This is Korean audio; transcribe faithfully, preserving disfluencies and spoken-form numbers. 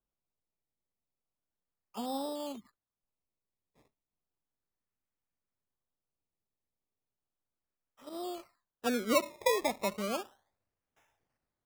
아. 아니 웹툰 작가세요?